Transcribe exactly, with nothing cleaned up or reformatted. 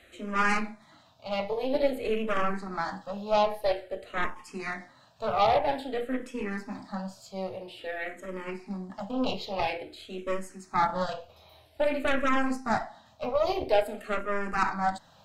line, and I believe it is eighty dollars a month, but he has like the top tier. There are a bunch of different tiers when it comes to insurance. I know you can, I think Nationwide, the cheapest is probably like thirty-five dollars, but it really doesn't cover that much.